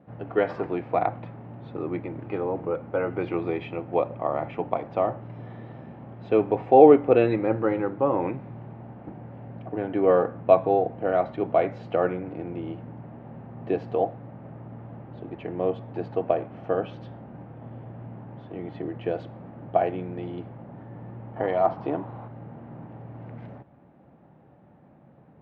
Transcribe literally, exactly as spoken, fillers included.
aggressively flapped so that we can get a little bit better visualization of what our actual bites are. So before we put any membrane or bone, we're going to do our buccal periosteal bites starting in the distal. So get your most distal bite first. So you can see we're just biting the periosteum.